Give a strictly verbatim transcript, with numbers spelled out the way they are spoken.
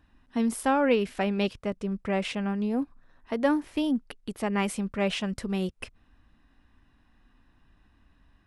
I'm sorry if I make that impression on you. I don't think it's a nice impression to make.